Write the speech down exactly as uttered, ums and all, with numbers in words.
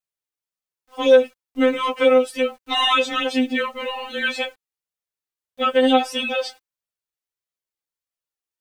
Bueno, pero hostia, no, eso no sí, tío, pero yo qué sé. No tenía las tiendas.